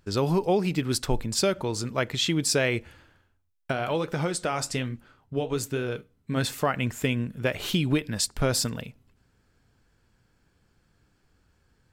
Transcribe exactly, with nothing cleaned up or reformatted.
Because all, all he did was talk in circles. And like, cause she would say, uh, or like the host asked him what was the most frightening thing that he witnessed personally.